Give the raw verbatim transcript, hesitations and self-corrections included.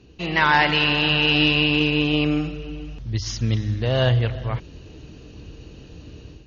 عليم. بسم الله الرحمن